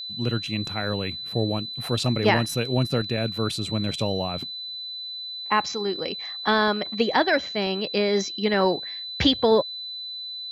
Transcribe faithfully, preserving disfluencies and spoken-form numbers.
liturgy entirely for one for somebody yeah. once they once they're dead versus when they're still alive. Absolutely. Um, the other thing is, you know, people